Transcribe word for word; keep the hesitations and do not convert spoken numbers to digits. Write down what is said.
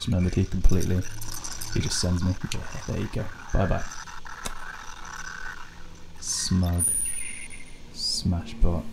remembered he completely, he just sends me. Yeah, there you go. Bye bye. Smug. Smashbot.